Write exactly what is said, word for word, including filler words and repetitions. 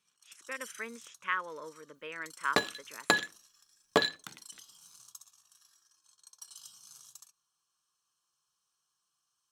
She spread a fringed towel over the barren top of the dresser.